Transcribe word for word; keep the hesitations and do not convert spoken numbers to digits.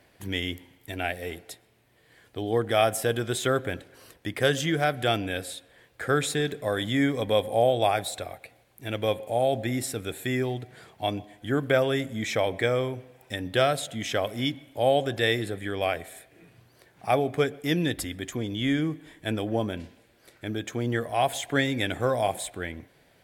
me, and I ate. The Lord God said to the serpent, because you have done this, cursed are you above all livestock, and above all beasts of the field. On your belly you shall go, and dust you shall eat all the days of your life. I will put enmity between you and the woman, and between your offspring and her offspring.